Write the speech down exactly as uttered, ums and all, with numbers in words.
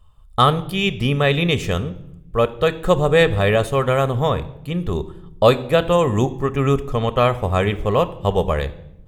আনকি ডিমাইলিনেচন প্ৰত্যক্ষভাৱে ভাইৰাছৰ দ্বাৰা নহয়, কিন্তু অজ্ঞাত ৰোগ প্ৰতিৰোধ ক্ষমতাৰ সঁহাৰিৰ ফলত হ'ব পাৰে।